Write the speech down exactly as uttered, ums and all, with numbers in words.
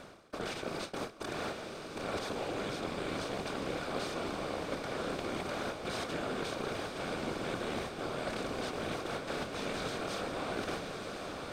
That's always amazing to me how somehow apparently mysteriously and really miraculously Jesus has survived.